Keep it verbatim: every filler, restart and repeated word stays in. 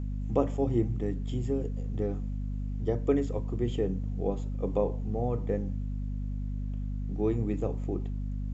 But for him, the the Japanese occupation was about more than going without food.